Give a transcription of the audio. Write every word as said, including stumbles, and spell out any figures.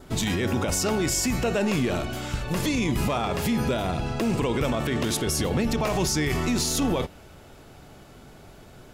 De Educação e Cidadania. Viva a Vida! Um programa feito especialmente para você e sua